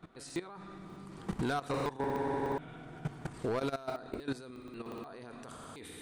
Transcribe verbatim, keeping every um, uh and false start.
يسيرة لا تضر ولا يلزم من ورائها التخفيف.